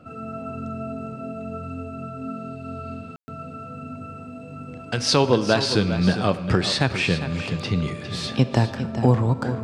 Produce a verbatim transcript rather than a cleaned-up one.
And so the lesson of perception continues. Итак, урок